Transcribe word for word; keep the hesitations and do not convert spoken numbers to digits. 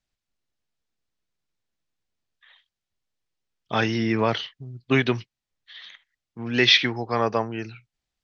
Ay var. Duydum. Leş gibi kokan adam gelir.